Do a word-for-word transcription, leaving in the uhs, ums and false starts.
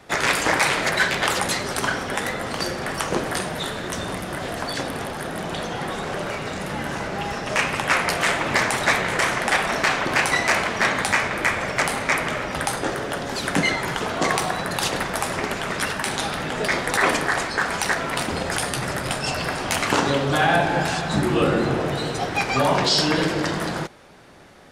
The mad ruler, Wang Shi.